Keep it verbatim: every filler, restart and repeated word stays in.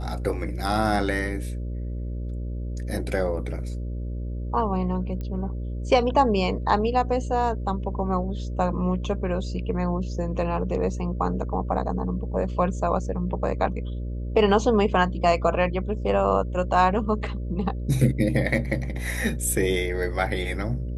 abdominales, entre otras. Ah, bueno, qué chulo. Sí, a mí también. A mí la pesa tampoco me gusta mucho, pero sí que me gusta entrenar de vez en cuando como para ganar un poco de fuerza o hacer un poco de cardio. Pero no soy muy fanática de correr, yo prefiero trotar o caminar. Sí, me imagino.